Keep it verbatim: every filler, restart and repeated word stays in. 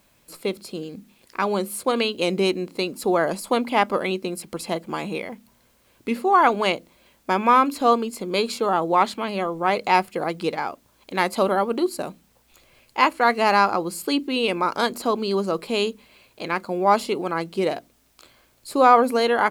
fifteen. I went swimming and didn't think to wear a swim cap or anything to protect my hair. Before I went, my mom told me to make sure I wash my hair right after I get out, and I told her I would do so. After I got out, I was sleepy, and my aunt told me it was okay, and I can wash it when I get up. Two hours later, I